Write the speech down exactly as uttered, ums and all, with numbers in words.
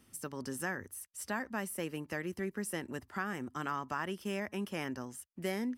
desserts. Start by saving thirty-three percent with Prime on all body care and candles. Then